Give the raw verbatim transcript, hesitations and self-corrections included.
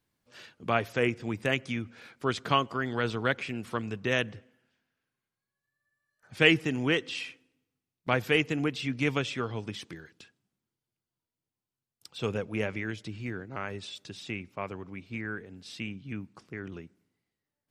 by faith. And we thank you for his conquering resurrection from the dead. Faith in which, by faith in which you give us your Holy Spirit, so that we have ears to hear and eyes to see. Father, would we hear and see you clearly?